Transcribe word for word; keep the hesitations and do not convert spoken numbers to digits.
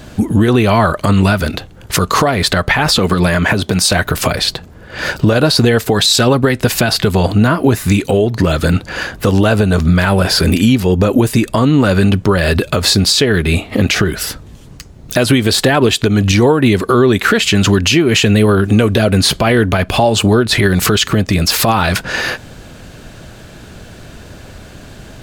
really are unleavened, for Christ, our Passover lamb, has been sacrificed. Let us therefore celebrate the festival not with the old leaven, the leaven of malice and evil, but with the unleavened bread of sincerity and truth. As we've established, the majority of early Christians were Jewish, and they were no doubt inspired by Paul's words here in First Corinthians five.